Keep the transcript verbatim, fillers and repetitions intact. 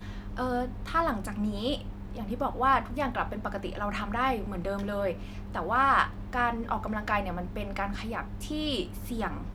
เออถ้าหลังจากนี้อย่างที่บอกว่าทุกอย่างกลับเป็นปกติเราทำได้เหมือนเดิมเลยแต่ว่าการออกกำลังกายเนี่ยมันเป็นการขยับที่เสี่ยง